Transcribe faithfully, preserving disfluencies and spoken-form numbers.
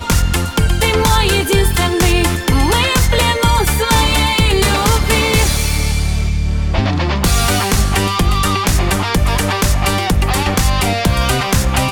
Ты мой единственный, мы в плену своей любви.